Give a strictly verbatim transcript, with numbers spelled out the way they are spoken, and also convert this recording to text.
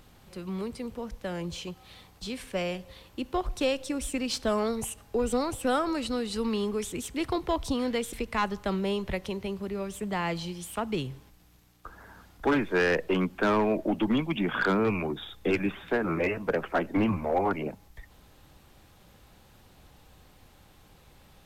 muito importante de fé. E por que que os cristãos usamos nos domingos? Explica um pouquinho desse significado também para quem tem curiosidade de saber. Pois é, então o Domingo de Ramos, ele celebra, faz memória